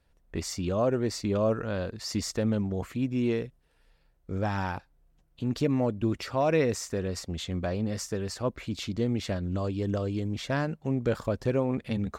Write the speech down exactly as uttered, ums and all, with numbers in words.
بسیار بسیار سیستم مفیدیه و اینکه ما دوچار استرس میشیم و این استرس ها پیچیده میشن، لایه لایه میشن، اون به خاطر اون انک...